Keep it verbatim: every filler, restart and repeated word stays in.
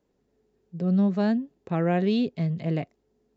Donovan Paralee and Alek